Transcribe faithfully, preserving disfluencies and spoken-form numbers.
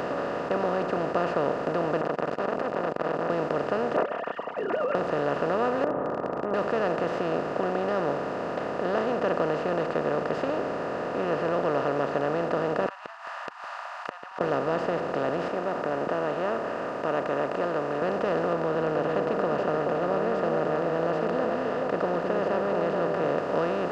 hemos hecho un paso de un veinte por ciento, con lo cual es muy importante. Entonces, las renovables, nos quedan que si culminamos las interconexiones, que creo que sí, y desde luego los almacenamientos en casa, tenemos las bases clarísimas, plantadas ya, para que de aquí al dos mil veinte el nuevo modelo energético basado en renovables sea una realidad en las islas, que como ustedes saben es lo que hoy